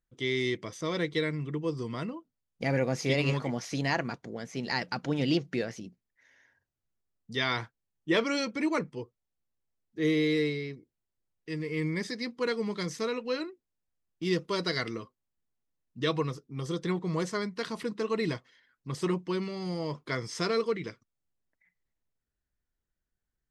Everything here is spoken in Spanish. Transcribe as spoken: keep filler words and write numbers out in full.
que pasaba era que eran grupos de humanos Ya, pero que considere que es como que, como sin armas, pues, weón, sin, a, a puño limpio, así. ya, ya, pero, pero igual, pues, en, en ese tiempo era como cansar al weón y después atacarlo. Ya, pues nos- nosotros tenemos como esa ventaja frente al gorila. Nosotros podemos cansar al gorila.